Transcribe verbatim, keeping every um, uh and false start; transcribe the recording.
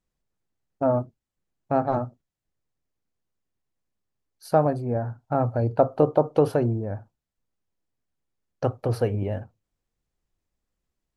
हाँ हाँ हाँ, समझ गया। हाँ भाई, तब तो तब तो सही है। तब तो सही है।